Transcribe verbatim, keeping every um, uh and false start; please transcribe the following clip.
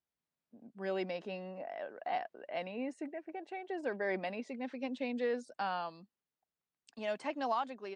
really making any significant changes or very many significant changes. Um, you know, technologically,